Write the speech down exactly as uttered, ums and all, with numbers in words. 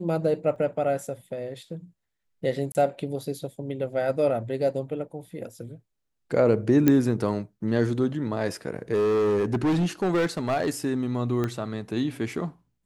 Mas aí para preparar essa festa. E a gente sabe que você e sua família vai adorar. Obrigadão pela confiança, viu? Cara, beleza então. Me ajudou demais, cara. É, depois a gente conversa mais. Você me manda o orçamento aí, fechou?